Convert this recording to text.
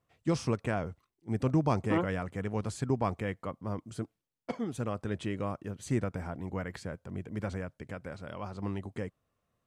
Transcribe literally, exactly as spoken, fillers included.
jos sulle käy, niin ton Duban keikan mm. jälkeen, niin voitaisiin se Duban keikka, mä sen, sen ajattelin chiigaa, ja siitä tehdä niin kuin erikseen, että mit, mitä se jätti käteensä, ja vähän semmoinen niin kuin keikka.